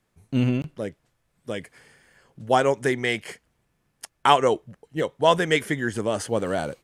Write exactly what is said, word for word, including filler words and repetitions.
Mm-hmm. Like, like, why don't they make, I don't know, you know, why don't they make figures of us while they're at it?